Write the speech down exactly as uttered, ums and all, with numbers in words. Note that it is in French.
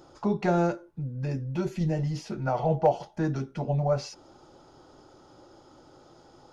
qu'aucun des deux finalistes n'a remporté de tournoi.